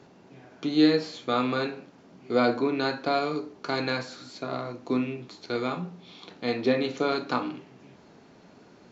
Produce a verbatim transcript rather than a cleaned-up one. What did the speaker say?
P S Raman Ragunathar Kanagasuntheram and Jennifer Tham